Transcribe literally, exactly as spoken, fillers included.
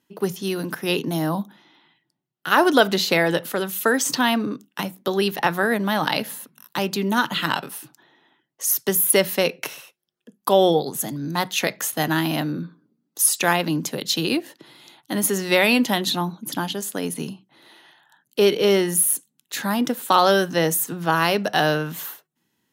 with you and create new. I would love to share that for the first time, I believe ever in my life, I do not have specific goals and metrics that I am striving to achieve. And this is very intentional. It's not just lazy. It is trying to follow this vibe of